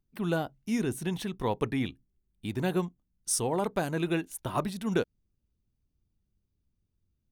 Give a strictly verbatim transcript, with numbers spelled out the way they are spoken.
ക്കുള്ള ഈ റെസിഡൻഷ്യൽ പ്രോപ്പർട്ടിയിൽ ഇതിനകം സോളാർ പാനലുകൾ സ്ഥാപിച്ചിട്ടുണ്ട്.